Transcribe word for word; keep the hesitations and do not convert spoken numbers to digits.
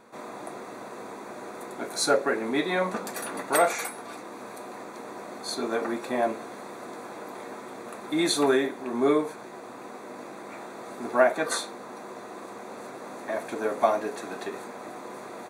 with the separating medium and a brush so that we can easily remove the brackets after they're bonded to the teeth.